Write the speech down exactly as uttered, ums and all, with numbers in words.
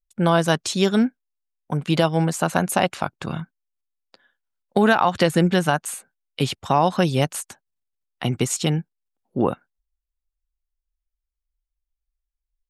neu sortieren und wiederum ist das ein Zeitfaktor. Oder auch der simple Satz, ich brauche jetzt ein bisschen Ruhe.